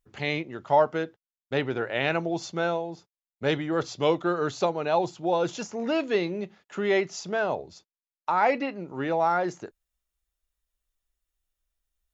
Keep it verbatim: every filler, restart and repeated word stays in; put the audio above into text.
paint, your carpet. Maybe they're animal smells. Maybe you're a smoker or someone else was. Just living creates smells. I didn't realize that